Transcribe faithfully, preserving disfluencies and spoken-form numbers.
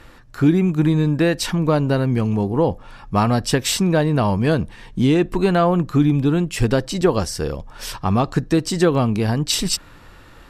그림 그리는데 참고한다는 명목으로 만화책 신간이 나오면 예쁘게 나온 그림들은 죄다 찢어갔어요. 아마 그때 찢어간 게 한 칠십...